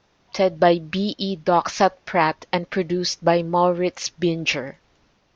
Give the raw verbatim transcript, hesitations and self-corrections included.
Directed by B. E. Doxat-Pratt and produced by Maurits Binger.